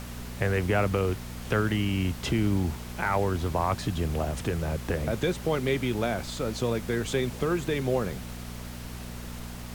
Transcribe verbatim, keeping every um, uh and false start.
and they've got about thirty-two hours of oxygen left in that thing. At this point, maybe less. So, so like they're saying Thursday morning.